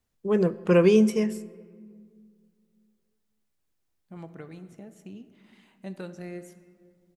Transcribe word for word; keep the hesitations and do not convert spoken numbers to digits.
Bueno, provincias. como provincia, sí. Entonces,